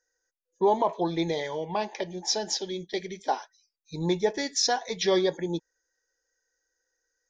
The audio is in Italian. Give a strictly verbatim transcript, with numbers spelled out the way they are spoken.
L'uomo apollineo manca di un senso di integrità, immediatezza e gioia primitiva.